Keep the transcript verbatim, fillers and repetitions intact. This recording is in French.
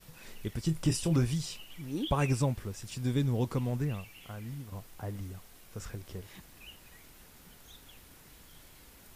Et petite question de vie. Oui. Par exemple, si tu devais nous recommander un, un livre à lire, ça serait lequel ?